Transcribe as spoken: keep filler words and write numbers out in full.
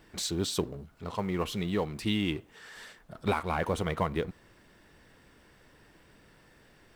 ซื้อสูงแล้วก็มีรสนิยมที่หลากหลายกว่าสมัยก่อนเยอะ